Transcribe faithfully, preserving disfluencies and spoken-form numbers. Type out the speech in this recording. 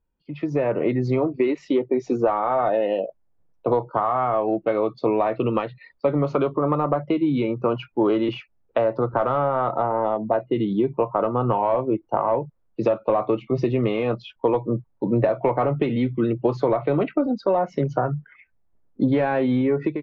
O que fizeram? Eles iam ver se ia precisar é, trocar ou pegar outro celular e tudo mais. Só que o meu só deu problema na bateria. Então, tipo, eles é, trocaram a, a bateria, colocaram uma nova e tal. Fizeram lá todos os procedimentos, colo- colocaram película, limpou o celular, fez um monte de coisa no celular assim, sabe? E aí eu fiquei